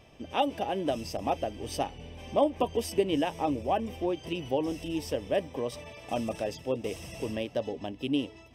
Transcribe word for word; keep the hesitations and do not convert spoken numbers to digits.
ang kaandam sa matag usa. Maong pakusga nila ang one forty-three volunteers sa Red Cross ang magkaresponde kung may tabo man kini.